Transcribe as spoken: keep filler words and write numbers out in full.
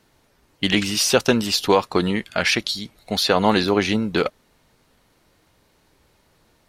Il existe certaines histoires connues à Chéki concernant les origines de '.